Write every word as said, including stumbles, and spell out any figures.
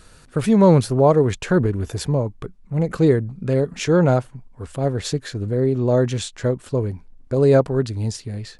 For a few moments the water was turbid with the smoke, but when it cleared, there, sure enough, were five or six of the very largest trout floating, belly upwards against the ice.